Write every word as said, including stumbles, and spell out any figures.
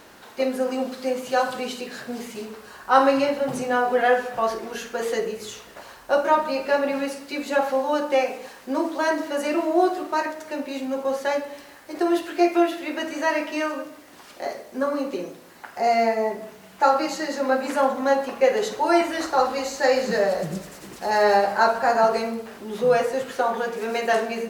Temos ali um potencial turístico reconhecido. Amanhã vamos inaugurar os passadiços. A própria Câmara e o Executivo já falou até no plano de fazer um outro parque de campismo no concelho. Então, mas porquê é que vamos privatizar aquele? Não entendo. Uh, talvez seja uma visão romântica das coisas, talvez seja... Uh, há bocado alguém usou essa expressão relativamente às minhas